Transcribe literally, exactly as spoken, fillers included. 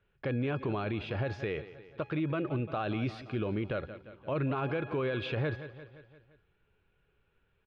کنیا کماری شہر سے تقریباً انتالیس کلومیٹر اور ناگر کوئل شہر